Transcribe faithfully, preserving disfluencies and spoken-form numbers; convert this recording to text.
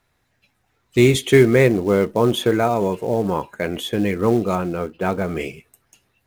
These two men were Bonslau of Ormoc and Sunirungan of Dagami.